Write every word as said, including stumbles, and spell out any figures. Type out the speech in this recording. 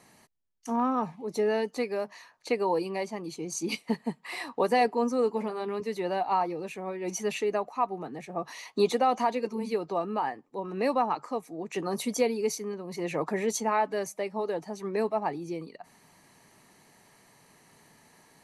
哦，我觉得这个这个我应该向你学习。我在工作的过程当中就觉得啊，有的时候尤其是涉及到跨部门的时候，你知道它这个东西有短板，我们没有办法克服，只能去建立一个新的东西的时候，可是其他的 stakeholder 他是没有办法理解你的。